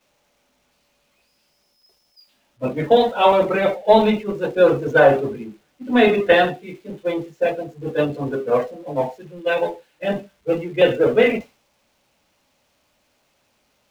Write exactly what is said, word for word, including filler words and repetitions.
But we hold our breath only till the first desire to breathe. It may be ten, fifteen, twenty seconds, depends on the person, on oxygen level. And when you get the very